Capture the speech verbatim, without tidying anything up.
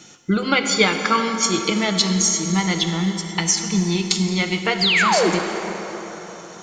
L'Umatilla County Emergency Management a souligné qu'il n'y avait pas d'urgence au départ.